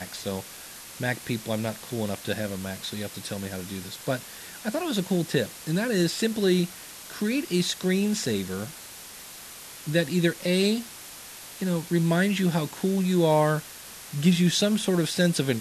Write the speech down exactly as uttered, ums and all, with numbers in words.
So Mac people, I'm not cool enough to have a Mac, so you have to tell me how to do this. But I thought it was a cool tip, and that is simply create a screensaver that either A, you know, reminds you how cool you are, gives you some sort of sense of